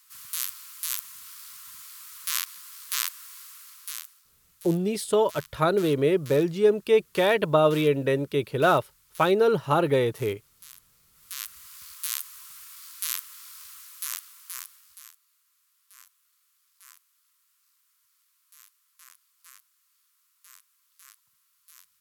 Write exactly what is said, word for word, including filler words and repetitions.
उन्नीस सौ अट्ठानवे में बेल्जियम के कैटबावरिएनडेन के खिलाफ फ़ाइनल हार गए थे।